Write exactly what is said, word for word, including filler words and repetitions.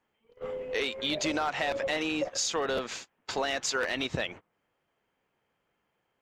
You do not have any sort of plants or anything.